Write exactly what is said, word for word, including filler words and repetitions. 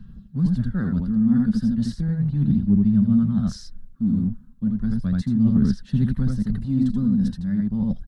was to her what the remark of some despairing beauty would be among us, who, when pressed by two lovers, should express a confused willingness to marry both.